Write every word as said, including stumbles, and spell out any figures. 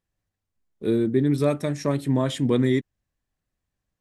Ee, benim zaten şu anki maaşım bana yet-